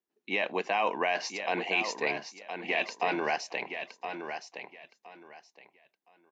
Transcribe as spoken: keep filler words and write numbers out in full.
yet without rest, yet unhasting, without rest, yet unhasting, unresting, yet unresting, yet unresting, yet unresting.